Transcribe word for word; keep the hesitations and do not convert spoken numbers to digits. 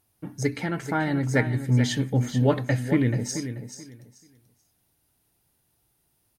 They cannot find an exact definition of what a feeling is.